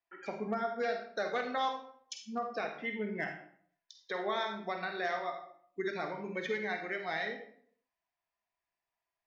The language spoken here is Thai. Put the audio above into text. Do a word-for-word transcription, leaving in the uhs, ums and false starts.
ขอบคุณมากเพื่อนแต่ว่านอกนอกจากที่มึงอ่ะจะว่างวันนั้นแล้วอ่ะกูจะถามว่ามึงมาช่วยงานกูได้ไหม